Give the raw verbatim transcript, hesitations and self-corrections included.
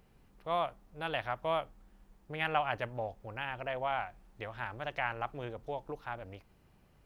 ก็นั่นแหละครับก็ไม่งั้นเราอาจจะบอกหัวหน้าก็ได้ว่าเดี๋ยวหามาตรการรับมือกับพวกลูกค้าแบบนี้